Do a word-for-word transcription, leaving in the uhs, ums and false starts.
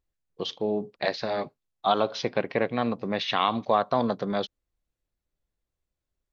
उसको ऐसा अलग से करके रखना, ना तो मैं शाम को आता हूँ ना तो मैं